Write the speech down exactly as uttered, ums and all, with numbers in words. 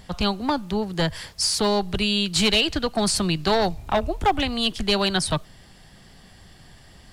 Tem alguma dúvida sobre direito do consumidor? Algum probleminha que deu aí na sua